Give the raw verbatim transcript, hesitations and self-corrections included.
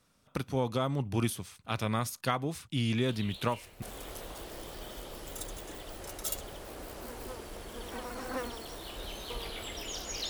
предполагаемо от Борисов, Атанас Кабов и Илия Димитров.